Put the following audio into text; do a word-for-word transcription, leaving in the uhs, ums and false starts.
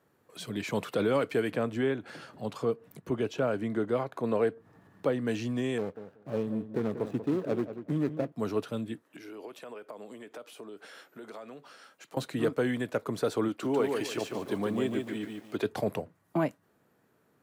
sur les champs tout à l'heure, et puis avec un duel entre Pogačar et Vingegaard qu'on n'aurait pas imaginé à une telle intensité, avec une étape. Moi, je retiendrai, je retiendrai pardon, une étape sur le, le Granon. Je pense qu'il n'y a pas eu une étape comme ça sur le Tour, et Christian peut en témoigner depuis peut-être trente ans. Ouais.